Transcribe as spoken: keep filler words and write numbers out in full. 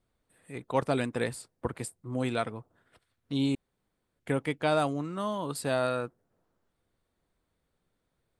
Eh, córtalo en tres, porque es muy largo. Y creo que cada uno, o sea,